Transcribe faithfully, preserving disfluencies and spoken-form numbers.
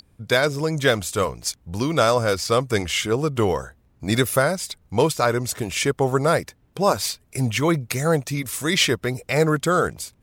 Dazzling gemstones. Blue Nile has something she'll adore. Need it fast? Most items can ship overnight. Plus, enjoy guaranteed free shipping and returns.